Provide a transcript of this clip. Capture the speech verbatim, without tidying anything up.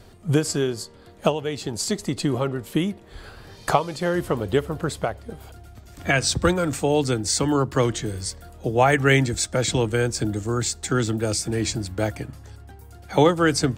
This is elevation sixty-two hundred feet, commentary from a different perspective. As spring unfolds and summer approaches, a wide range of special events and diverse tourism destinations beckon. However, it's important